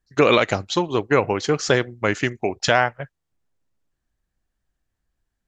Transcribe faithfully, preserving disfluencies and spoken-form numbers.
gợi lại cảm xúc giống kiểu hồi trước xem mấy phim cổ trang ấy.